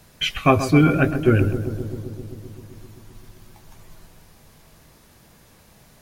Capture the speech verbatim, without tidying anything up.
Straße actuelle.